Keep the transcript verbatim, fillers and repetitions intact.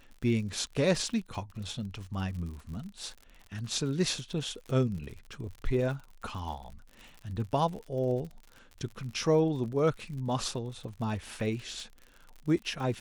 being scarcely cognizant of my movements, and solicitous only to appear calm, and above all to control the working muscles of my face, which I